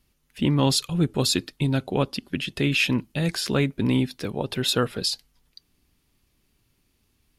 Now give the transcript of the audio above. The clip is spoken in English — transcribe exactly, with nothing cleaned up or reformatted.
Females oviposit in aquatic vegetation; eggs laid beneath the water surface.